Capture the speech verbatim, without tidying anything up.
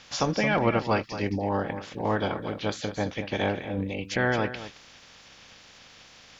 Something I would have liked to do more in Florida would just have been to get out in nature. Like